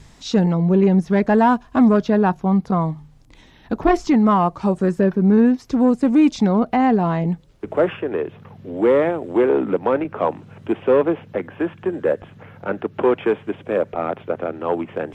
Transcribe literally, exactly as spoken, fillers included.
Shannon Williams-Regala and Roger Lafontaine. A question mark hovers over moves towards a regional airline. The question is, where will the money come to service existing debts and to purchase the spare parts that are now essential?